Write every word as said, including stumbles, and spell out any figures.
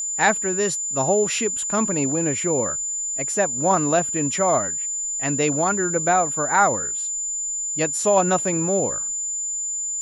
After this, the whole ship's company went ashore, except one left in charge, and they wandered about for hours, yet saw nothing more.